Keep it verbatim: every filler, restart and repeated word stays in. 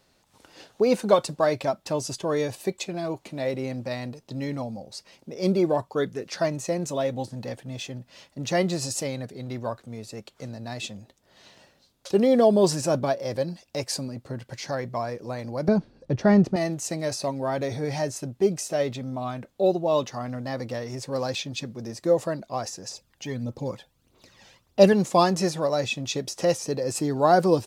We Forgot to Break Up tells the story of fictional Canadian band The New Normals, an indie rock group that transcends labels and definition and changes the scene of indie rock music in the nation. The New Normals is led by Evan, excellently portrayed by Lane Weber, a trans man singer-songwriter who has the big stage in mind, all the while trying to navigate his relationship with his girlfriend Isis, June Laporte. Evan finds his relationships tested as the arrival of